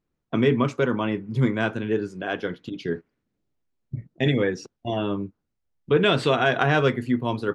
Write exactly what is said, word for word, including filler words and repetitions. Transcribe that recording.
I made much better money doing that than I did as an adjunct teacher. Anyways, um, but no, so I, I have like a few poems that are